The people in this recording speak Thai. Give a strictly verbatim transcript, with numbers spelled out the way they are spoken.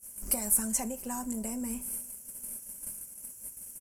แกฟังฉันอีกรอบหนึ่งได้ไหม